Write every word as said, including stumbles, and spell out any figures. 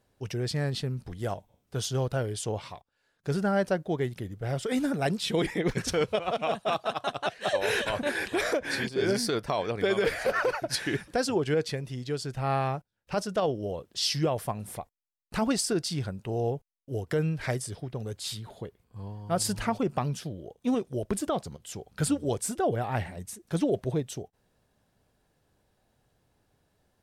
我觉得现在先不要的时候，他也会说好。可是大概再过个一个礼拜，他说：“哎、欸，那篮球也不错。哦”其实也是设套，让你对对去。但是我觉得前提就是他他知道我需要方法，他会设计很多我跟孩子互动的机会。哦，然后是他会帮助我，因为我不知道怎么做，可是我知道我要爱孩子，可是我不会做。